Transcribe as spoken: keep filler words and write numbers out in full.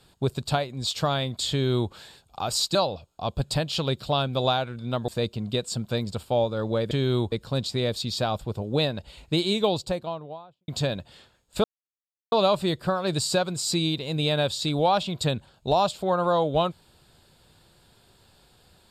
with the Titans trying to uh, still uh, potentially climb the ladder to number if they can get some things to fall their way to they clinch the A F C South with a win. The Eagles take on Washington. Philadelphia currently the seventh seed in the N F C. Washington lost four in a row, one